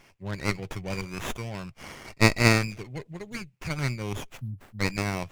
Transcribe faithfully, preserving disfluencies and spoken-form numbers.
weren't able to weather the storm. And, and what, what are we telling those right now